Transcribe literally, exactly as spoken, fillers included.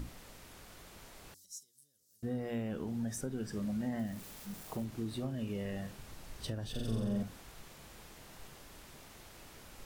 Ed è un messaggio che secondo me, in conclusione, che ci ha lasciato